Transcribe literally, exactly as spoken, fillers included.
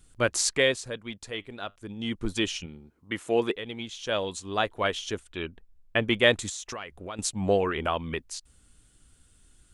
But scarce had we taken up the new position before the enemy's shells likewise shifted and began to strike once more in our midst.